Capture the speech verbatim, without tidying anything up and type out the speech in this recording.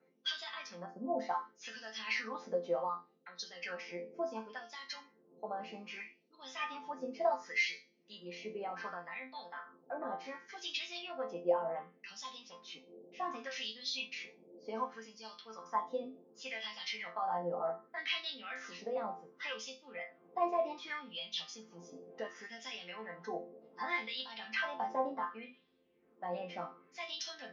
他在爱情的坟墓上，此刻的他是如此的绝望。而就在这时，父亲回到家中，霍曼深知，如果夏天父亲知道此事，弟弟势必要受到男人暴打，而哪知父亲直接越过姐弟二人，朝夏天走去，上前就是一顿训斥。随后父亲就要拖走夏天，气得他想伸手暴打女儿，但看见女儿此时的样子，他有些不忍，但夏天却用语言挑衅父亲。这次他再也没有忍住，狠狠的一巴掌差点把夏天打晕。晚宴上，夏天穿着